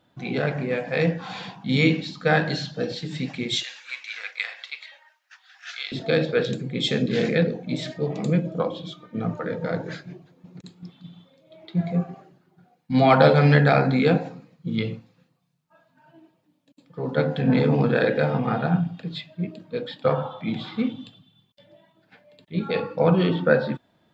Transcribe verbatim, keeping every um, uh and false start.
दिया गया है, ये इसका स्पेसिफिकेशन भी दिया गया है, ठीक है, इसका स्पेसिफिकेशन दिया गया है, तो इसको हमें प्रोसेस करना पड़ेगा आगे, ठीक है। मॉडल हमने डाल दिया, ये प्रोडक्ट नेम हो जाएगा हमारा एचपी डेस्कटॉप पीसी, ठीक है। और जो स्पेसिफिक